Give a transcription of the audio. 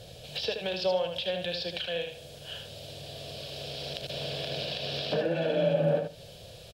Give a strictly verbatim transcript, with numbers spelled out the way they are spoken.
Cette maison est pleine de secrets.